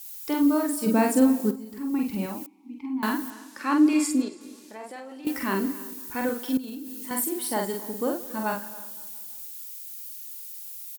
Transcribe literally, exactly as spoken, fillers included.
September जिबाजौ गुजिथाम मायथाइयाव बिथाङा खानदेशनि राजावली खान फारूकीनि सासे फिसाजोखौबो हाबा